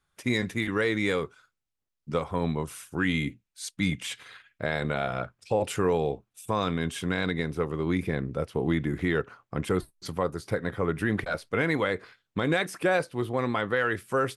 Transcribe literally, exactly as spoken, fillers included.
T N T Radio, the home of free speech and uh, cultural fun and shenanigans over the weekend. That's what we do here on Joseph Arthur's Technicolor Dreamcast. But anyway, my next guest was one of my very first